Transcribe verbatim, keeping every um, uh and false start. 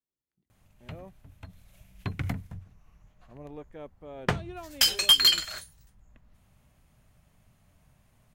You know? I'm gonna look up. Uh, no, you don't need to look.